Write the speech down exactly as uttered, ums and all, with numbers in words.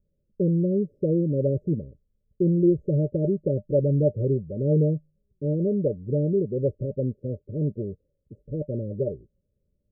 उन्नाइस सय नवासीमा उनले सहकारीका प्रबन्धकहरू बनाउन आनन्द ग्रामीण व्यवस्थापन संस्थानको स्थापना गरे।